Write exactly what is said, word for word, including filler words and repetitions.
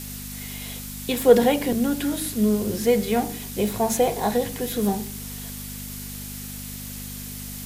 Il faudrait que nous tous nous aidions les Français à rire plus souvent.